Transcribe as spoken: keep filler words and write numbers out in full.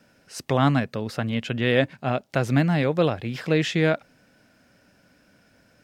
s planétou sa niečo deje a tá zmena je oveľa rýchlejšia.